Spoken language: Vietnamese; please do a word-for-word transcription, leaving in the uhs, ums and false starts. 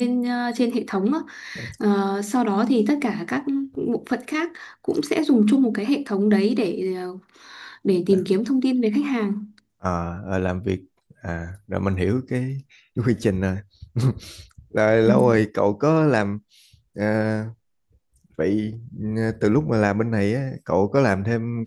trên ờ, trên hệ thống á. Ờ, sau đó thì tất cả các bộ phận khác cũng sẽ dùng chung một cái hệ thống đấy để ờ, để tìm kiếm thông tin về khách hàng. à, à, làm việc à rồi mình hiểu cái, cái quy trình rồi. Rồi Ừ. lâu rồi cậu có làm à, vậy à, từ lúc mà làm bên này á, cậu có làm thêm